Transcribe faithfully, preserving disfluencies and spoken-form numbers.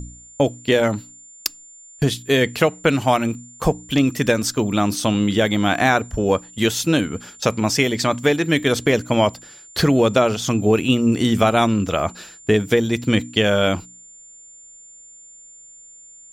Och eh, eh, kroppen har en koppling till den skolan som Yagima är på just nu. Så att man ser liksom att väldigt mycket av spelet kommer att trådar som går in i varandra. Det är väldigt mycket...